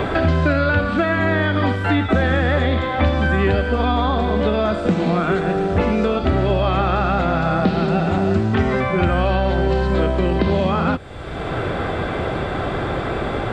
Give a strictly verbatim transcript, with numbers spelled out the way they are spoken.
La terre si près d'y prendre soin de toi. Lorsque pour toi